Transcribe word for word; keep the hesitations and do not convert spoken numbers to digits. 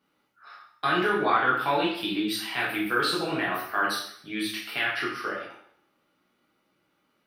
Underwater polychaetes have reversible mouthparts used to capture prey.